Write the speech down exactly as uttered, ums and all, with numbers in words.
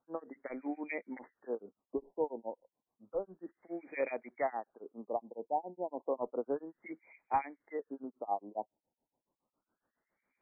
di talune moschee che sono ben diffuse e radicate in Gran Bretagna, ma sono presenti anche in Italia.